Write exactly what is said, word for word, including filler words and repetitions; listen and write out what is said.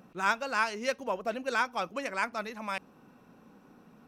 ล้างก็ล้างไอ้เหี้ยกูบอกว่าตอนนี้มึงก็ล้างก่อนกูไม่อยากล้างตอนนี้ทำไม